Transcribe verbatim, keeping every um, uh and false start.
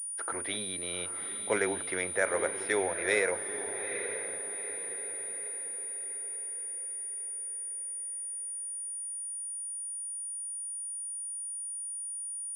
Scrutini, con le ultime interrogazioni, vero?